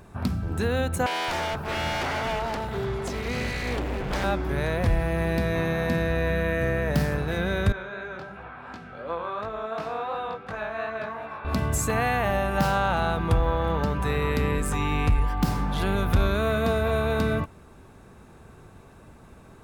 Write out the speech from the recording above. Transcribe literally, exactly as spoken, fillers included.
de t'avoir tu m'appelles. Oh Père, c'est là mon désir, je veux